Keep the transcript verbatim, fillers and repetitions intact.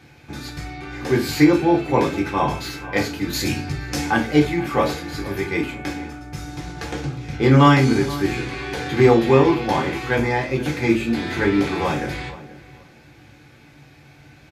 With Singapore Quality Class S Q C and EduTrust certification. In line with its vision to be a worldwide premier education and training provider.